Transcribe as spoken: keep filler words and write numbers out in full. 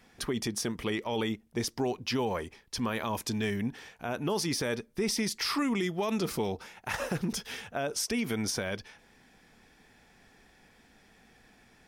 tweeted simply, Ollie, this brought joy to my afternoon. Uh, Nozzy said, this is truly wonderful. And uh, Stephen said,